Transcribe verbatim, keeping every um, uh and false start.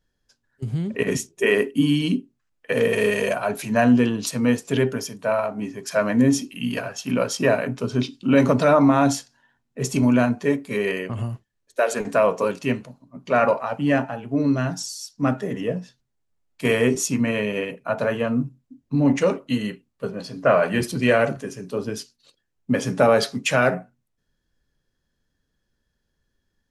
Ujú. Este, y eh, al final del semestre presentaba mis exámenes y así lo hacía. Entonces lo encontraba más estimulante que Ajá. estar sentado todo el tiempo. Claro, había algunas materias que sí me atraían mucho y pues me sentaba. Yo estudié artes, entonces me sentaba a escuchar